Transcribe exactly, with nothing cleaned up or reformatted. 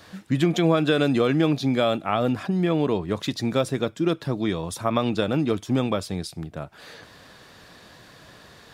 위중증 환자는 열 명 증가한 구십일 명으로 역시 증가세가 뚜렷하고요. 사망자는 열두 명 발생했습니다.